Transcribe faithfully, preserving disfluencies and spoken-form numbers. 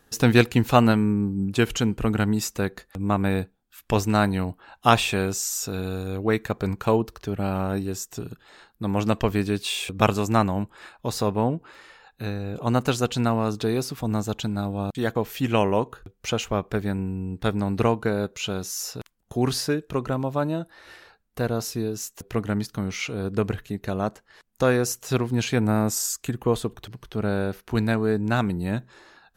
Jestem wielkim fanem dziewczyn programistek. Mamy w Poznaniu Asię z Wake Up and Code, która jest, no można powiedzieć, bardzo znaną osobą. Ona też zaczynała z J S ów, ona zaczynała jako filolog, przeszła pewien, pewną drogę przez kursy programowania. Teraz jest programistką już dobrych kilka lat. To jest również jedna z kilku osób, które wpłynęły na mnie